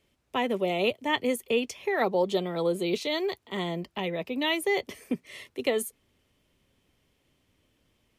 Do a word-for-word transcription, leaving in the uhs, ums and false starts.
By the way, that is a terrible generalization, and I recognize it because